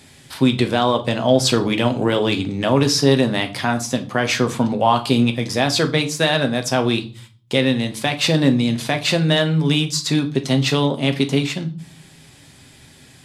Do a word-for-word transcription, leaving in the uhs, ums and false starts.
If we develop an ulcer, we don't really notice it, and that constant pressure from walking exacerbates that, and that's how we get an infection, and the infection then leads to potential amputation?